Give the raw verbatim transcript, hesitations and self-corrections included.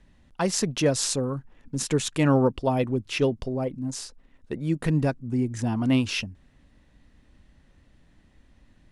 "I suggest, sir," Mister Skinner replied with chill politeness, "that you conduct the examination."